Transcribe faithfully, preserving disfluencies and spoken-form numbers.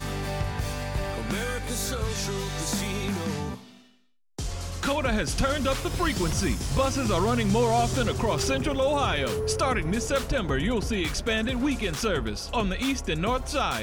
America's Social Casino. COTA has turned up the frequency. Buses are running more often across Central Ohio. Starting this September, you'll see expanded weekend service on the east and north side.